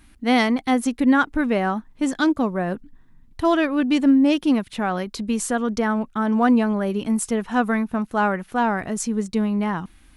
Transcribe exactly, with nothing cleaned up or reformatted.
Then, as he could not prevail, his uncle wrote, told her it would be the making of Charlie to be settled down on one young lady instead of hovering from flower to flower as he was doing now.